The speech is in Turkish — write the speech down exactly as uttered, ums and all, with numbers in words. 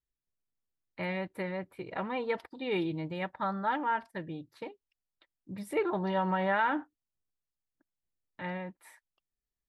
Evet, evet, ama yapılıyor, yine de yapanlar var tabii ki. Güzel oluyor ama ya. Evet.